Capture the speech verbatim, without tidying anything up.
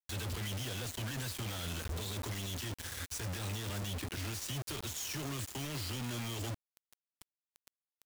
cet après-midi à l'Assemblée nationale. Dans un communiqué, cette dernière indique, je cite, « Sur le fond, je ne me